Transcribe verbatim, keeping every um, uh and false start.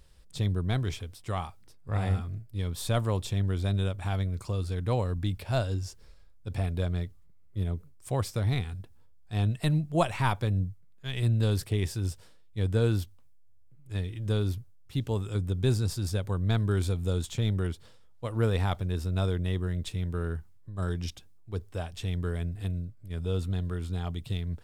chamber memberships dropped. Right. Um, you know, several chambers ended up having to close their door because the pandemic, you know, forced their hand. And and what happened in those cases, you know, those uh, those people, the businesses that were members of those chambers, what really happened is another neighboring chamber merged with that chamber, and and you know those members now became